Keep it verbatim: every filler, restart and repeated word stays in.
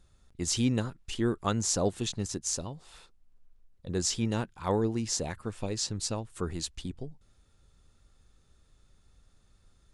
Is he not pure unselfishness itself? And does he not hourly sacrifice himself for his people?